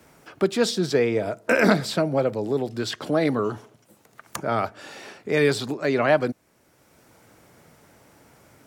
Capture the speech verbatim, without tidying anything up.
But just as a uh, somewhat of a little disclaimer, uh, it is, you know, I have a